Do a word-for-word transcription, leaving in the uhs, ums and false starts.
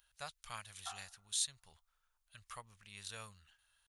That part of his letter was simple, and probably his own.